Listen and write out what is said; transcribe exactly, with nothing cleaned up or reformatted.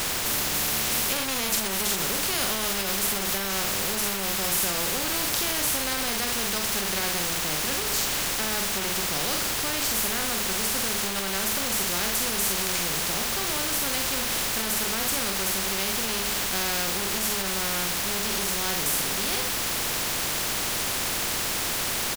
Imali smo dižemo ruke, ovaj, odnosno da uzmemo posao u ruke. Sa nama je dakle doktor Dragan Petrović, politikolog, koji će sa nama predstaviti novonastalu situaciju sa Južnim tokom, odnosno nekim transformacijama koje smo primetili u izjavama ljudi iz vlade Srbije.